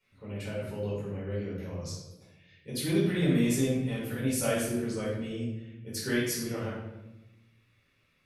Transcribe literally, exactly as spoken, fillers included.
when I try to fold over my regular pillows. It's really pretty amazing, and for any side sleepers like me, it's great so we don't have